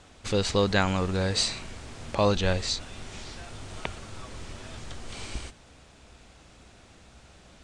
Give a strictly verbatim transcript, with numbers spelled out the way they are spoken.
for the slow download, guys. Apologize.